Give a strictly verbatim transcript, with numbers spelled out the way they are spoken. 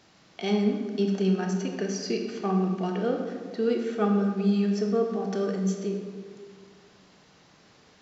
And if they must take a swig from a bottle, do it from a reusable bottle instead.